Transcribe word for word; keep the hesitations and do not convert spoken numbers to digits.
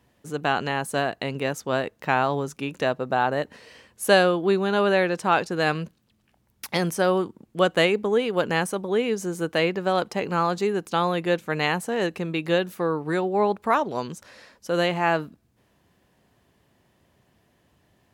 about NASA, and guess what? Kyle was geeked up about it. So we went over there to talk to them. And so what they believe, what NASA believes, is that they develop technology that's not only good for NASA, it can be good for real world problems. So they have